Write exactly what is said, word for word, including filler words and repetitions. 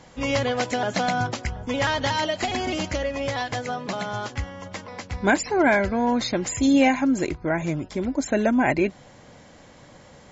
Miyar matasa, miya da alkhairi karmiya da zamba. Masu sauraro Shamsiyya Hamza Ibrahim ke muku sallama a daidai